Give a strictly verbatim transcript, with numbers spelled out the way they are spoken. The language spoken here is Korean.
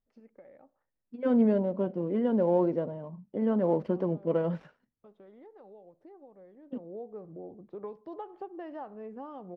주실 거예요? 이 년이면은 그래도 일 년에 오억이잖아요. 일 년에 오억 절대 못 벌어요. 맞아요. 맞아요. 일 년에 오억 어떻게 벌어요? 일 년에 오억은 뭐, 로또 당첨되지 않는 이상, 뭐,